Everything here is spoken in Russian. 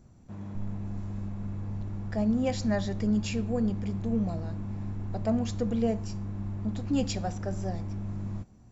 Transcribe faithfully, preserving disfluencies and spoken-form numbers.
конечно же ты ничего не придумала потому что блядь ну тут нечего сказать